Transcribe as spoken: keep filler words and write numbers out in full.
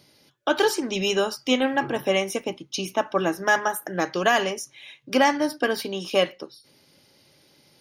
Otros individuos tienen una preferencia fetichista por las mamas "naturales", grandes pero sin injertos.